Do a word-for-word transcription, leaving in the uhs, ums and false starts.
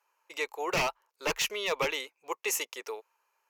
ಗೆ ಕೂಡ ಲಕ್ಷ್ಮಿಯ ಬಳಿ ಬುಟ್ಟಿ ಸಿಕ್ಕಿತು.